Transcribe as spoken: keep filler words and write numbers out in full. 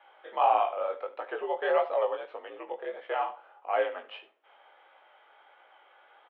má t- taky hluboký hlas, ale o něco méně hluboký než já a je menší.